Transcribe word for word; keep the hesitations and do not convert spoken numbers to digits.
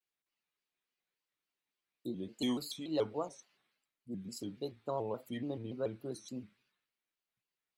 Il était aussi la voix de Lisbeth dans le film Animal Crossing.